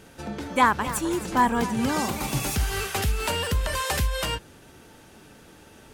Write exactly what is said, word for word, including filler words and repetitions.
دعوتی بر رادیو.